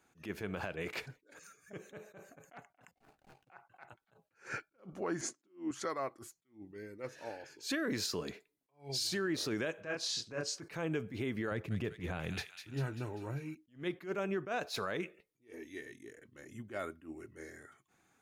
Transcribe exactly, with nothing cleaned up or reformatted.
give him a headache. Boy, Stu, shout out to Stu, man. That's awesome. Seriously. Oh Seriously, that that's that's the kind of behavior I can get behind. Yeah, I know, right? You make good on your bets, right? Yeah, yeah, yeah, man. You got to do it, man.